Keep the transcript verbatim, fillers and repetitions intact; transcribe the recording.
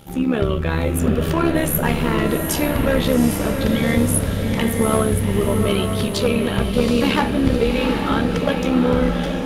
See my little guys. Before this I had two versions of Daenerys as well as the little mini keychain of Dany. I have been debating on collecting more